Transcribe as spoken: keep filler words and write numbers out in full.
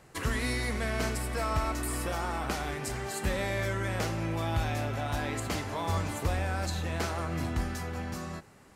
Screaming stop signs, staring wild eyes keep on flashing.